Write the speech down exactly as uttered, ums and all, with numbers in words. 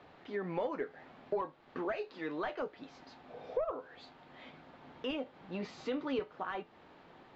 your motor or break your Lego pieces. Horrors. If you simply apply